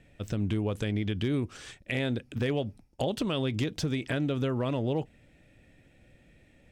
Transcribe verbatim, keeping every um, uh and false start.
Let them do what they need to do, and they will ultimately get to the end of their run a little